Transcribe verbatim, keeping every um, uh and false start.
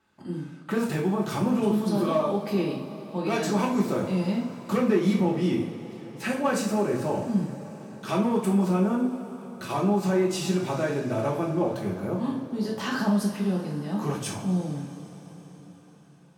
음. 그래서 대부분 간호조무사가 오케이. 지금 하고 있어요. 예. 그런데 이 법이 생활시설에서 음. 간호조무사는 간호사의 지시를 받아야 된다라고 하면 어떻게 할까요? 음? 이제 다 간호사 필요하겠네요. 그렇죠. 음.